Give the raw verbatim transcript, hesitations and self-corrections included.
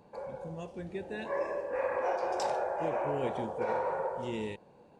Come up and get that. Good boy, Jupiter. Yeah.